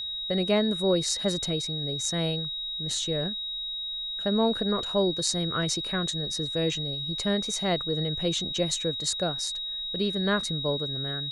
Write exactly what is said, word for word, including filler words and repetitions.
Then again the voice hesitatingly, saying, "Monsieur?" Clement could not hold the same icy countenance as Virginie. He turned his head with an impatient gesture of disgust, but even that emboldened the man.